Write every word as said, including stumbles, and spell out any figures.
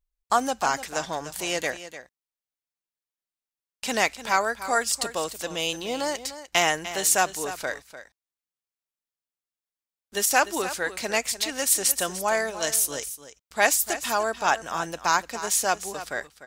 on the back of the home theater. Connect power cords to both the main unit and the subwoofer. The subwoofer connects to the system wirelessly. Press the power button on the back of the subwoofer